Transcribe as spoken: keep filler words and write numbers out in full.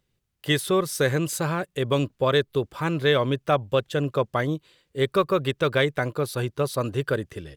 କିଶୋର୍ 'ଶେହେନ୍‌ଶାହ୍' ଏବଂ ପରେ 'ତୁଫାନ୍'ରେ ଅମିତାଭ୍ ବଚ୍ଚନ୍‌ଙ୍କ ପାଇଁ ଏକକ ଗୀତ ଗାଇ ତାଙ୍କ ସହିତ ସନ୍ଧି କରିଥିଲେ ।